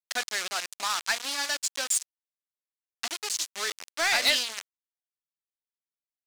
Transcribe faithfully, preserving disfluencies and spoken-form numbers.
country without his mom. I mean, that's just, I think it's just, I Right, and mean,